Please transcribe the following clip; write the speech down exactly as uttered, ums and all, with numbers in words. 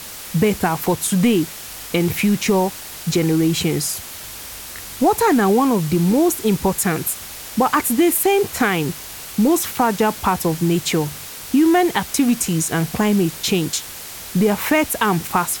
better for today and future generations. Water now one of the most important, but at the same time, most fragile part of nature. Human activities and climate change, they affect am fast